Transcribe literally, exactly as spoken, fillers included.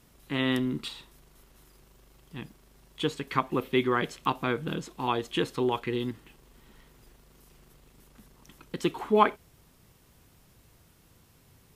and you know, just a couple of figure eights up over those eyes just to lock it in. It's a quite